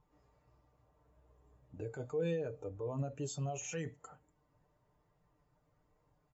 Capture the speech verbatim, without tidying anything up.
Да какое это? Была написана ошибка.